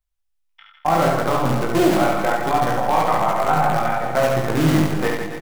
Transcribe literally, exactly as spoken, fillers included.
arvete tasumise kuupäev peaks langema palgapäeva lähedale, et vältida viiviste tekkimist.